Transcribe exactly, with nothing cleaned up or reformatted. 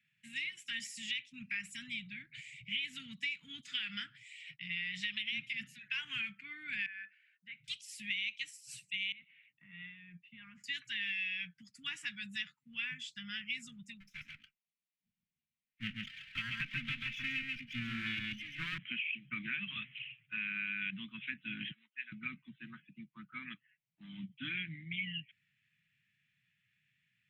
C'est un sujet qui nous passionne les deux. Réseauter autrement. Euh, j'aimerais que tu me parles un peu euh, de qui tu es, qu'est-ce que tu fais. Euh, puis ensuite, euh, pour toi, ça veut dire quoi, justement, réseauter autrement? Mm-hmm. Alors, je suis dix ans que je suis blogueur. Euh, donc, en fait, j'ai monté le blog conseil marketing point com en deux mille